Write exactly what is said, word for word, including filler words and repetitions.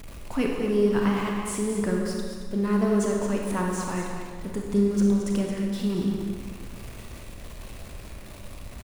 quite believe I had seen a ghost, but neither was I quite satisfied that the thing was altogether uncanny.